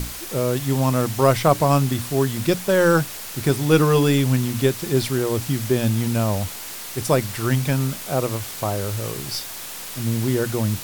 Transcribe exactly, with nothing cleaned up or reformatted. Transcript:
uh, you want to brush up on before you get there, because literally when you get to Israel, if you've been, you know, it's like drinking out of a fire hose. I mean, we are going